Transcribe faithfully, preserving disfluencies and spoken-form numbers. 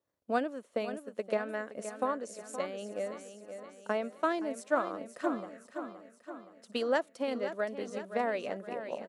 One of the things of the that the Gamma is fondest of saying is, I am fine and strong, come now, come now, come now. To be left-handed renders you very enviable.